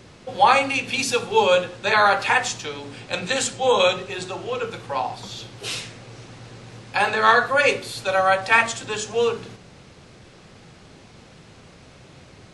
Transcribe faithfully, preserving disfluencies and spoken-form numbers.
windy piece of wood they are attached to, and this wood is the wood of the cross. And there are grapes that are attached to this wood.